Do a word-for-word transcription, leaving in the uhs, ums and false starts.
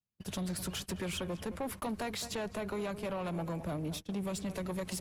dotyczących cukrzycy pierwszego typu w kontekście tego, jakie role mogą pełnić, czyli właśnie tego, w jaki